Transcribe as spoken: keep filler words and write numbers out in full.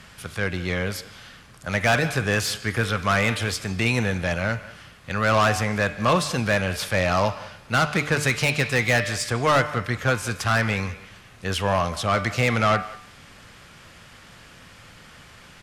for thirty years. And I got into this because of my interest in being an inventor and realizing that most inventors fail, not because they can't get their gadgets to work, but because the timing is wrong. So I became an art